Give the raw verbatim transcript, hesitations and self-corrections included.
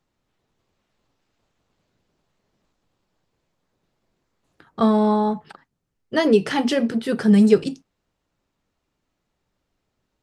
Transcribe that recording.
哦，那你看这部剧可能有一